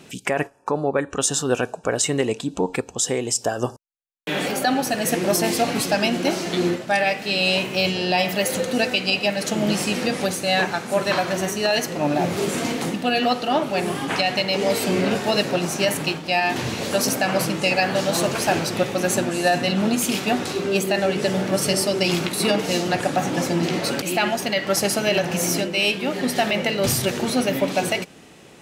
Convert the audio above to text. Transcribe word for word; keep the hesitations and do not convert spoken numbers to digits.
verificar cómo va el proceso de recuperación del equipo que posee el Estado. Estamos en ese proceso justamente para que el, la infraestructura que llegue a nuestro municipio pues sea acorde a las necesidades por un lado. Y por el otro, bueno, ya tenemos un grupo de policías que ya los estamos integrando nosotros a los cuerpos de seguridad del municipio y están ahorita en un proceso de inducción, de una capacitación de inducción. Estamos en el proceso de la adquisición de ello, justamente los recursos de Fortasec.